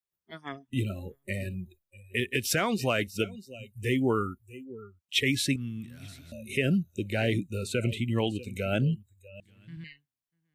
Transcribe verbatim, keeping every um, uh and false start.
Mm-hmm. You know, and it, it sounds like the, they were they were chasing uh, him, the guy, the seventeen-year-old with the gun. Mm-hmm.